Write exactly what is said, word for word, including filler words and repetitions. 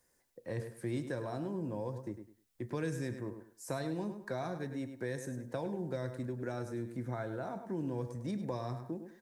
é feita lá no norte. E, por exemplo, sai uma carga de peças de tal lugar aqui do Brasil que vai lá para o norte de barco